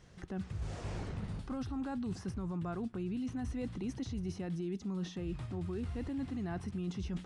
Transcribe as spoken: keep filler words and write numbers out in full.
В прошлом году в Сосновом Бору появились на свет триста шестьдесят девять малышей. Увы, это на тринадцать меньше, чем в